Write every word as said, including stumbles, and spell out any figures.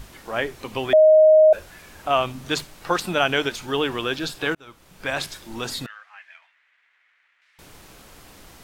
right? But believe it. Um, this person that I know that's really religious, they're the best listener